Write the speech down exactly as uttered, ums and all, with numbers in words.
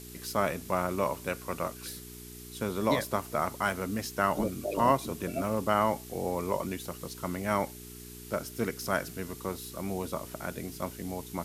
excited by a lot of their products. So there's a lot yeah. of stuff that I've either missed out on in the past or didn't know about, or a lot of new stuff that's coming out that still excites me because I'm always up for adding something more to my